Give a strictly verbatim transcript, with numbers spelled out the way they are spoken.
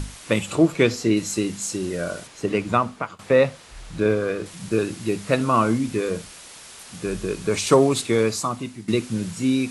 ben, je trouve que c'est c'est c'est euh, c'est l'exemple parfait de de il y a tellement eu de de de, de choses que Santé publique nous dit,